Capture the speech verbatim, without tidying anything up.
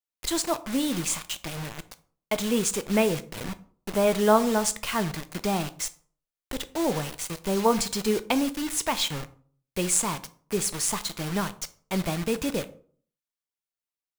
It was not really Saturday night. At least it may have been, for they had long lost count of the days. But always, if they wanted to do anything special, they said this was Saturday night, and then they did it.